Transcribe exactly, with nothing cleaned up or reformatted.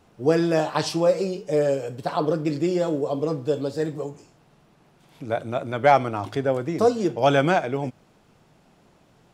ولا عشوائي بتاع امراض جلديه وامراض مسالك بوليه؟ لا، نابعه من عقيده ودين. طيب علماء لهم